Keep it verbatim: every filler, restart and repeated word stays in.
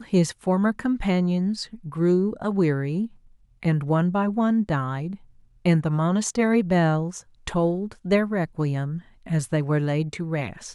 his former companions grew aweary, and one by one died, and the monastery bells tolled their requiem as they were laid to rest.